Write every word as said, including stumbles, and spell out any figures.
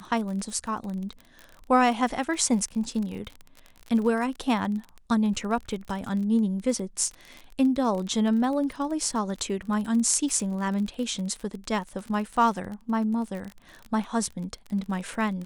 Highlands of Scotland, where I have ever since continued, and where I can, uninterrupted by unmeaning visits, indulge in a melancholy solitude my unceasing lamentations for the death of my father, my mother, my husband, and my friend.